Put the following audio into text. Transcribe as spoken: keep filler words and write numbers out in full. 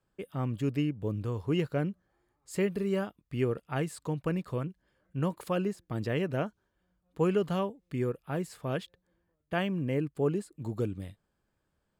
ᱟᱢ ᱡᱩᱫᱤ ᱵᱚᱱᱫᱚ ᱦᱩᱭ ᱟᱠᱟᱱ ᱥᱮᱰ ᱨᱮᱭᱟᱜ ᱯᱤᱣᱚᱨ ᱟᱭᱤᱥ ᱠᱳᱢᱯᱟᱱᱤ ᱠᱷᱚᱱ ᱱᱚᱠᱷ ᱯᱟᱹᱞᱤᱥ ᱯᱟᱸᱡᱟᱭ ᱮᱫᱟ, ᱯᱳᱭᱞᱳ ᱫᱷᱟᱣ ᱯᱤᱣᱚᱨ ᱟᱭᱤᱥ ᱯᱷᱟᱨᱥᱴ ᱴᱟᱭᱤᱢ ᱱᱮᱞ ᱯᱚᱞᱤᱥ ᱜᱩᱜᱚᱞ ᱢᱮ ᱾